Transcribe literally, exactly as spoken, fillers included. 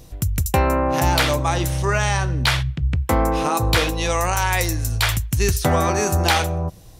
Hello my friend, open your eyes, this world is not